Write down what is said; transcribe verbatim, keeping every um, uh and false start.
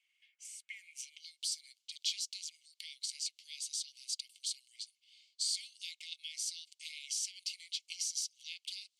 spins and loops, and it, it just doesn't work out because it has to process all that stuff for some reason. So I got myself a seventeen inch Asus laptop.